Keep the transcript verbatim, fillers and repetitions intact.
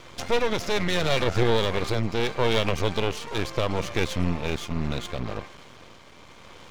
Espero que estén bien al recibo de la presente. Hoy a nosotros estamos, que es un, es un escándalo.